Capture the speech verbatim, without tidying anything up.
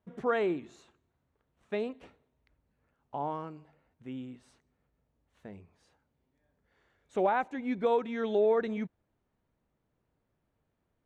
praise. Think on these things. So after you go to your Lord and you